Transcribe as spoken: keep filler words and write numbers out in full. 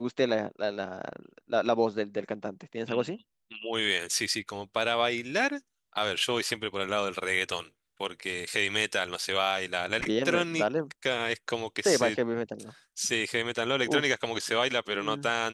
guste la, la, la, la, la voz del, del cantante. ¿Tienes algo Mm, así? Muy bien, sí, sí, como para bailar, a ver, yo voy siempre por el lado del reggaetón, porque heavy metal no se baila, la Bien, me- dale. electrónica es como que Sí, para se, heavy metal, ¿no? sí, heavy metal, no, Uf, electrónica es como que se baila, pero no mm, tanto,